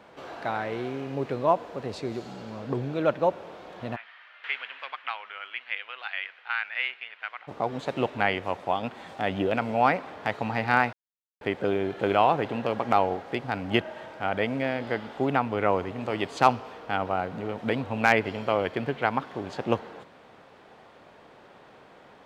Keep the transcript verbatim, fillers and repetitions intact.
cái môi trường góp, có thể sử dụng đúng cái luật góp như này. Khi mà chúng tôi bắt đầu được liên hệ với lại a and a, khi người ta bắt đầu có cuốn sách luật này vào khoảng à, giữa năm ngoái hai không hai hai, thì từ từ đó thì chúng tôi bắt đầu tiến hành dịch à, đến uh, cuối năm vừa rồi thì chúng tôi dịch xong à, và đến hôm nay thì chúng tôi chính thức ra mắt cuốn sách luật.